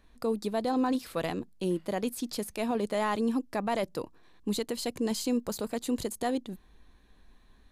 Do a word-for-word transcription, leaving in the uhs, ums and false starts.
divadel malých forem i tradicí českého literárního kabaretu. Můžete však našim posluchačům představit